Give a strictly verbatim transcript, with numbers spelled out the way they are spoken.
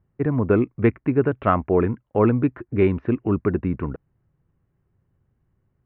ആയിരം മുതൽ വ്യക്തിഗത ട്രാംപോളിൻ ഒളിമ്പിക് ഗെയിംസിൽ ഉൾപ്പെടുത്തിയിട്ടുണ്ട്.